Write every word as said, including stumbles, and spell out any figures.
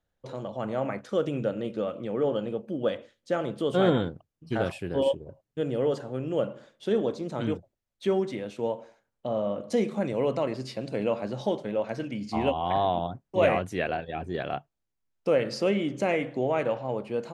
汤的话，你要买特定的那个牛肉的那个部位，这样你做出来嗯，是的，是的，是的，那个牛肉才会嫩。所以我经常就嗯，纠结说，呃，这一块牛肉到底是前腿肉还是后腿肉还是里脊肉？哦，了对解了，了解了。对，所以在国外的话，我觉得他